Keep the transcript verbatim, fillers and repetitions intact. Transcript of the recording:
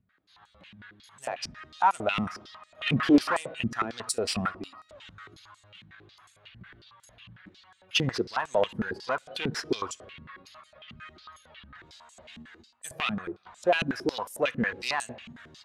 Next, out of bounds. Keyframe and time into a song beat. Change the blind mode for its left to explosion. And finally, to add this little flicker at the end,